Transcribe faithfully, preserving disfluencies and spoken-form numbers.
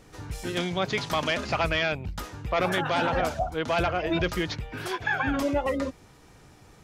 Yung mga chicks, mamaya, saka na yan. Para may bala ka, may bala ka in the future. Ano na kayo?